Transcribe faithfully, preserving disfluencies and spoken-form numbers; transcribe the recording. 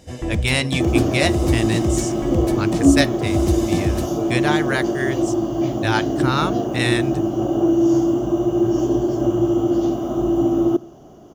Again, you can get Penance on cassette tape via good eye records dot com and